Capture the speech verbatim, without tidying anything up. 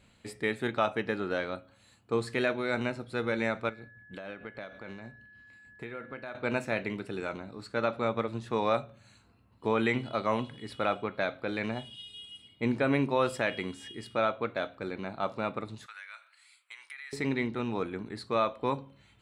तेज़ फिर काफ़ी तेज़ हो जाएगा। तो उसके लिए आपको करना है, सबसे पहले यहाँ पर डायल पे टैप करना है, थ्री डॉट पे टैप करना है, सेटिंग पे चले जाना है। उसके बाद आपको यहाँ पर ऑप्शन शो होगा कॉलिंग अकाउंट, इस पर आपको टैप कर लेना है। इनकमिंग कॉल सेटिंग्स, इस पर आपको टैप कर लेना है। आपको यहाँ पर ऑप्शन शो हो जाएगा इंक्रीजिंग रिंगटोन वॉल्यूम, इसको आपको